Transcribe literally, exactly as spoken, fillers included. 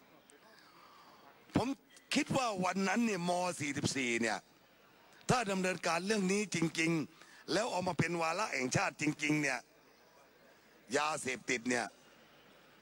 ผมคิดว่าวันนั้นเนี่ยม.สี่สิบสี่เนี่ยถ้าดำเนินการเรื่องนี้จริงๆแล้วเอามาเป็นวาระแห่งชาติจริงๆเนี่ยยาเสพติดเนี่ย